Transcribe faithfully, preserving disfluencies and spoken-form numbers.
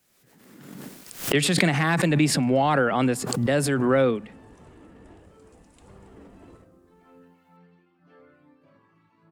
There's just going to happen to be some water on this desert road.